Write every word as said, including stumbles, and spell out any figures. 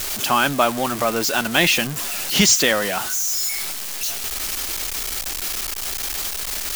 time by Warner Brothers Animation, Hysteria.